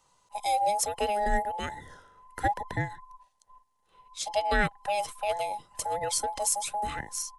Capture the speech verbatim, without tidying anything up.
evenings are getting longer now. Come prepare. She did not breathe freely until they were some distance from the house.